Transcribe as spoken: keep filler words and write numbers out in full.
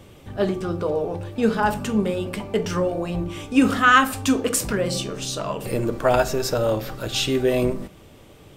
a little doll. You have to make a drawing. You have to express yourself. In the process of achieving